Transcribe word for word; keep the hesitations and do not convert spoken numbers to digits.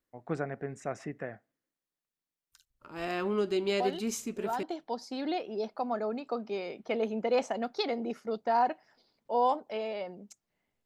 O cosa ne pensassi te? È uno dei miei Gol registi lo preferiti. antes posible y es como lo único que, que les interesa. No quieren disfrutar o eh,